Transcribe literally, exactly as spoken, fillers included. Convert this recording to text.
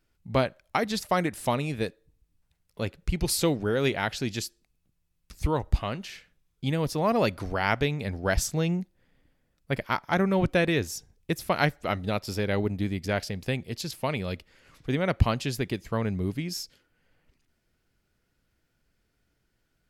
But I just find it funny that like people so rarely actually just throw a punch. You know, it's a lot of like grabbing and wrestling. Like, I, I don't know what that is. It's fun. I, I'm not to say that I wouldn't do the exact same thing. It's just funny. Like, for the amount of punches that get thrown in movies,